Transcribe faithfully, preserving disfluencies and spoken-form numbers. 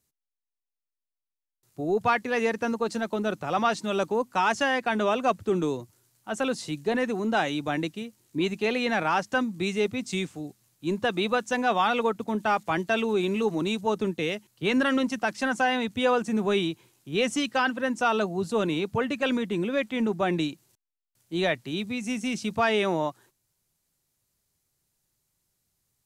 పువ్వు పార్టీలో చేరేతందుకు వచ్చిన కొందరు తలమాసినోళ్లకు కాషాయ కండువాలు కప్పుతుండు. అసలు సిగ్గనేది ఉందా ఈ బండికి? మీదికెళ్ళి ఈయన రాష్ట్రం బీజేపీ చీఫు. ఇంత బీభత్సంగా వానలు కొట్టుకుంటా పంటలు ఇండ్లు మునిగిపోతుంటే కేంద్రం నుంచి తక్షణ సాయం ఇప్పియవలసింది పోయి ఏసీ కాన్ఫరెన్స్ హాల్లో కూర్చొని పొలిటికల్ మీటింగ్లు పెట్టిండు బండి. ఇక టీపీసీసీ సిపాయి ఏమో